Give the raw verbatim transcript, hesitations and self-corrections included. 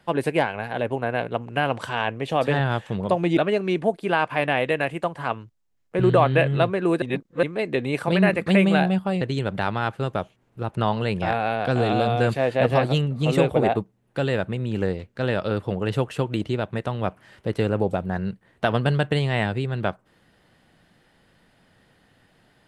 ชอบเลยสักอย่างนะอะไรพวกนั้นนะรำน่ารำคาญไม่ชอบไม่ใช่ครับผมก็ต้องไปหยิบแล้วมันยังมีพวกกีฬาภายในด้วยนะที่ต้องทำไม่อืรู้ดอนด้วยแล้วไม่มรู้จะไม่ไม่เดี๋ยวนี้เขาไม่ไม่น่าจะเคไม่ไม่ร่งละไม่ค่อยได้ยินแบบดราม่าเพื่อแบบรับน้องอะไรอย่างอ่าเงี้ยก็เลอ่ายเริ่มเริ่มใช่ใช่แล้วพใช่เขาอยิ่งยิ่งเขาช่เลิกไปแล้ววงโควิดปุ๊บก็เลยแบบไม่มีเลยก็เลยแบบเออผมก็เลยโชคโชคดีที่แบบไม่ต้องแบบไปเจอระบบแบบนั้นแต่มันมันมันเป็นยังไงอ่ะพี่มันแบบ